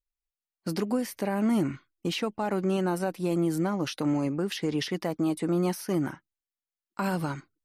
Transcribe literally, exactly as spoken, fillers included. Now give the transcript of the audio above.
С другой стороны, еще пару дней назад я не знала, что мой бывший решит отнять у меня сына. «Ава,